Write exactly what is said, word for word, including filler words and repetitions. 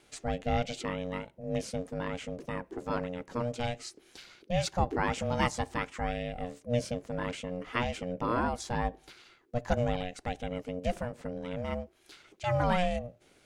regurgitating that misinformation without providing a context. News Corporation, well, that's a factory of misinformation, hate and bile, so we couldn't really expect anything different from them. And generally,